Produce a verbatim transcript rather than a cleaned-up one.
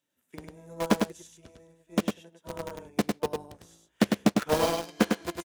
Feeling like a steaming fish in a tiny box. Come